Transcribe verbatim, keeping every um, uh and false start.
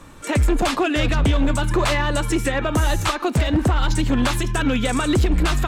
Texten vom Kollegen, Junge, was Q R, lass dich selber mal als Barcode scannen, verarsch dich und lass dich dann nur jämmerlich im Knast